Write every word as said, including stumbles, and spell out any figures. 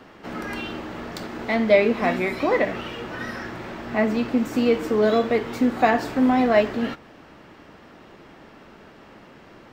And there you have your glitter. As you can see, it's a little bit too fast for my liking.